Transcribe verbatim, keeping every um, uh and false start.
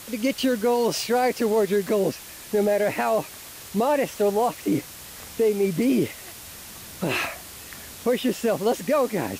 to get your goals, strive towards your goals, no matter how modest or lofty they may be. Push yourself. Let's go, guys.